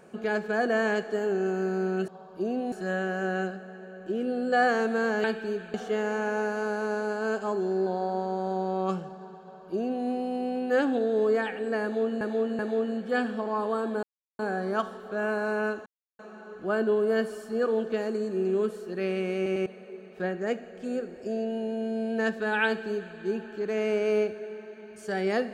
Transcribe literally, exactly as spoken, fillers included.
فلا تنسى إلا ما شاء الله إنه يعلم الجهر وما يخفى ونيسرك لليسر فذكر إن نفعت الذكر سيذكر